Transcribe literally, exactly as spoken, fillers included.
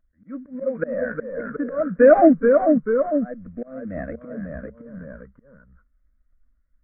You below there. Is it on Bill? Bill? Bill? I'd the blind man again, man, again, man, again.